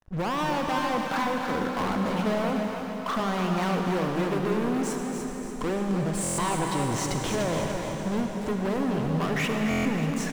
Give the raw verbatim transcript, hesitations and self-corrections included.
Wild-eyed piper on the hill, crying out your rigadoons, bring the savages to kill, meet the waiting Martian needs.